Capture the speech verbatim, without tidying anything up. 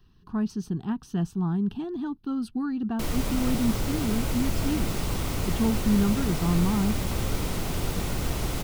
Crisis and Access line can help those worried about opioid and stimulant misuse. The toll-free number is online.